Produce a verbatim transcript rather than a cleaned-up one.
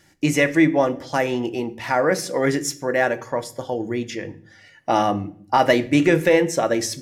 is everyone playing in Paris, or is it spread out across the whole region? Um, are they big events? Are they